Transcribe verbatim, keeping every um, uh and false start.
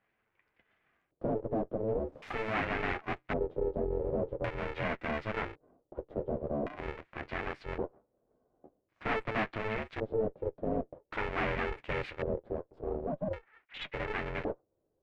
그것도 그야말로 어떤 중적인 모습을 문제였다서는 구체적으로 하지 않았습니다. 트럼프 대통령이 최신의 트위터에 북한 관련 게시글을 들었지만 시비를 많이 내고